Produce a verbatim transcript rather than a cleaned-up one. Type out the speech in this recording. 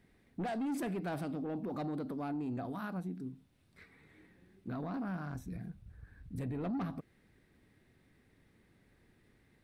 Nggak bisa kita satu kelompok kamu tetap wani, nggak waras itu, nggak waras ya. Jadi lemah.